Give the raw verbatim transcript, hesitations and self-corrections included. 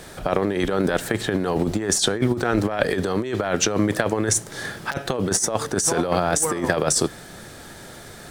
بر آن ایران در فکر نابودی اسرائیل بودند و ادامه برجام میتوانست حتی به ساخت سلاح هسته‌ای توسط